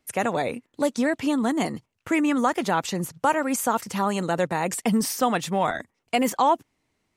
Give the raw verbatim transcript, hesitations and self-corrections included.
getaway, like European linen, premium luggage options, buttery soft Italian leather bags, and so much more. And is all